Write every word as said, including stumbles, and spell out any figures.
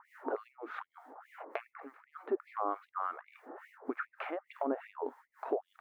of your fuel and converted to the arms army, which was kept on a hill called